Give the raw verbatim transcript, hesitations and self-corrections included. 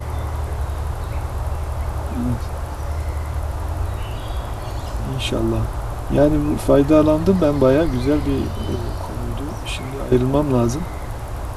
Evet. İnşallah. Yani faydalandım ben, bayağı güzel bir konuydu. Şimdi ayrılmam lazım.